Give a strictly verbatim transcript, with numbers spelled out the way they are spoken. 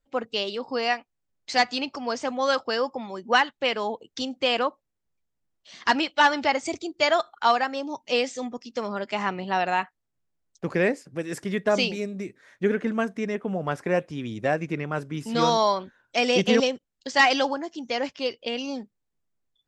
porque ellos juegan, o sea, tienen como ese modo de juego como igual, pero Quintero, a mí, a mi parecer, Quintero ahora mismo es un poquito mejor que James, la verdad. ¿Tú crees? Pues es que yo también, sí. Yo creo que él más tiene como más creatividad y tiene más visión. No, él, él, tiene... él, o sea, lo bueno de Quintero es que él,